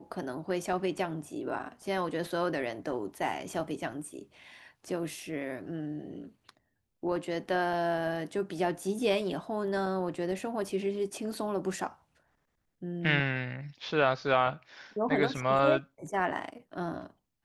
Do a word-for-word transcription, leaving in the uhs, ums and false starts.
可能会消费降级吧。现在我觉得所有的人都在消费降级，就是嗯，我觉得就比较极简以后呢，我觉得生活其实是轻松了不少。嗯，嗯，是啊是啊，有很多那个什么。时间闲下来，嗯。